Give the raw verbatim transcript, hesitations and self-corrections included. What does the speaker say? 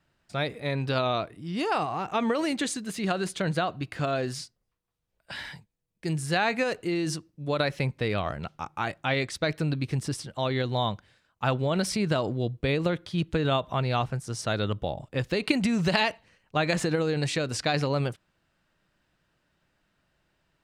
tonight. And uh, yeah, I I'm really interested to see how this turns out because Gonzaga is what I think they are. And I, I expect them to be consistent all year long. I want to see that will Baylor keep it up on the offensive side of the ball. If they can do that, like I said earlier in the show, the sky's the limit.